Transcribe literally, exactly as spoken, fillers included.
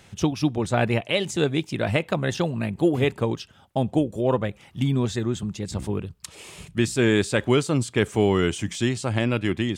To Super Bowl sejre, det har altid været vigtigt at have kombinationen af en god head coach og en god quarterback. Lige nu ser det ud som Jets har fået det. Hvis uh, Zach Wilson skal få uh, succes, så handler det jo dels